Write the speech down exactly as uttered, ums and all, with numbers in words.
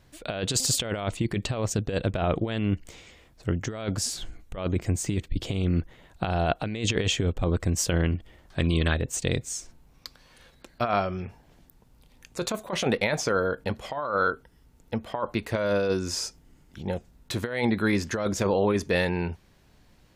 Uh, just to start off, you could tell us a bit about when sort of drugs, broadly conceived, became uh, a major issue of public concern in the United States. Um, it's a tough question to answer, in part, in part because, you know, to varying degrees, drugs have always been